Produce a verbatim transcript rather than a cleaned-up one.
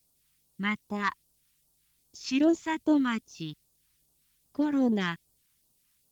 また、城里町、コロナ。